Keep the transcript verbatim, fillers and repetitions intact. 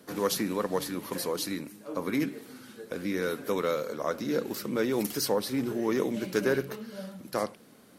واحد وعشرين و أربعة وعشرين و خمسة وعشرين أبريل هذه الدورة العادية، وثم يوم تسعة وعشرين هو يوم للتدارك نتاع